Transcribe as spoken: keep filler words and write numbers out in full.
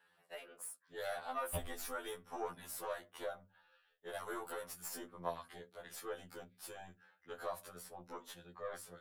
things. Yeah, and I think it's really important. It's like, um, you know, we all go into the supermarket, but it's really good to look after the small butcher, the grocer,